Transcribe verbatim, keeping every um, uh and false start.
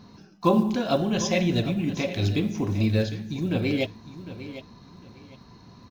Compta amb una sèrie de biblioteques ben fornides i una bella